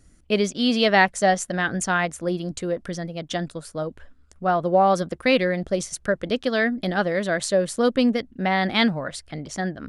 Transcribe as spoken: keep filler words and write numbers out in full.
It is easy of access, the mountainsides leading to it presenting a gentle slope, while the walls of the crater, in places perpendicular, in others, are so sloping that man and horse can descend them.